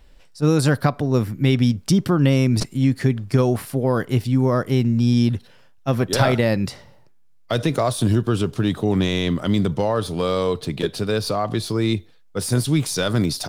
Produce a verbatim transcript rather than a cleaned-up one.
So those are a couple of maybe deeper names you could go for if you are in need of a yeah. tight end. I think Austin Hooper's a pretty cool name. I mean, the bar's low to get to this, obviously, but since week seven, he's t-